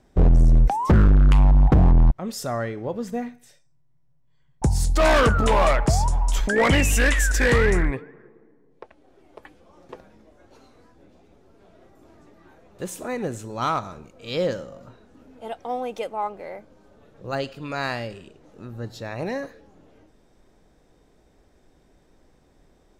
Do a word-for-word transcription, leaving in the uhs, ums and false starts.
I'm sorry, what was that? Starblox twenty sixteen! This line is long. Ew. It'll only get longer. Like my vagina?